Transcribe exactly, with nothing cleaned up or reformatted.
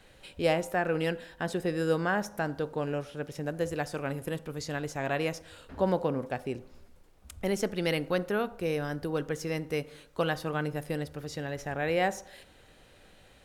Y a esta reunión han sucedido más, tanto con los representantes de las organizaciones profesionales agrarias como con Urcacil. En ese primer encuentro que mantuvo el presidente con las organizaciones profesionales agrarias,